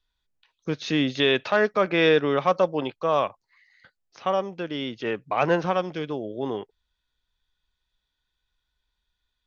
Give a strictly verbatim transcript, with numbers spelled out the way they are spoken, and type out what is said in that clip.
그렇지. 이제 타일 가게를 하다 보니까 사람들이 이제 많은 사람들도 오고는